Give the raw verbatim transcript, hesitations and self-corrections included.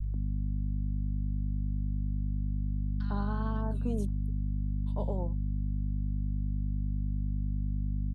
아 그 어어.